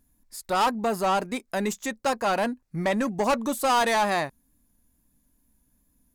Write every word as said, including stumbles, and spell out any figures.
Stock ਬਾਜ਼ਾਰ ਦੀ ਅਨਿਸ਼ਚਿਤਤਾ ਕਾਰਨ ਮੈਨੂੰ ਬਹੁਤ ਗੁੱਸਾ ਆ ਰਿਹਾ ਹੈ।